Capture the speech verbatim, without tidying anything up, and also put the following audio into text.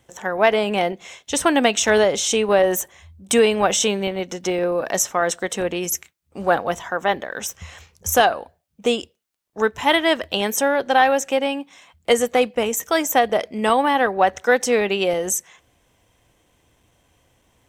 her wedding, and just wanted to make sure that she was doing what she needed to do as far as gratuities went with her vendors. So the repetitive answer that I was getting is that they basically said that no matter what the gratuity is,